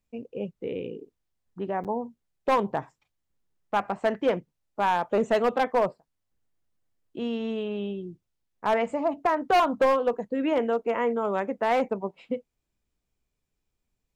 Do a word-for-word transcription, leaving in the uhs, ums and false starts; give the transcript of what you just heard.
este, digamos, tontas, para pasar el tiempo, para pensar en otra cosa. Y a veces es tan tonto lo que estoy viendo que, ay, no, voy a quitar esto porque